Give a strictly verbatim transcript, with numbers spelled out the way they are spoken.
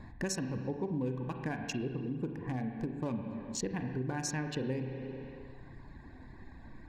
Các sản phẩm ô cốp mới của Bắc Kạn chủ yếu thuộc lĩnh vực hàng thực phẩm, xếp hạng từ ba sao trở lên.